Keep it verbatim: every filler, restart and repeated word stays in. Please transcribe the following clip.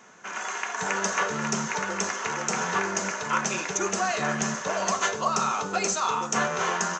I need two players for the face-off.